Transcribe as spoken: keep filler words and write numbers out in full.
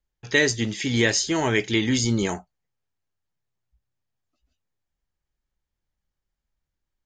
Hypothèse d'une filiation avec les Lusignan.